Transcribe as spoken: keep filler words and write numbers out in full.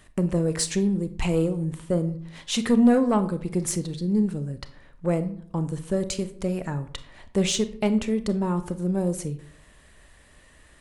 and though extremely pale and thin, she could no longer be considered an invalid, when, on the thirtieth day out, their ship entered the mouth of the Mersey.